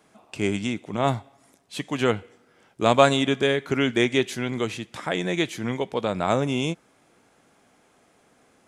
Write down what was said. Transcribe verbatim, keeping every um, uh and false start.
계획이 있구나. 십구 절 라반이 이르되 그를 내게 주는 것이 타인에게 주는 것보다 나으니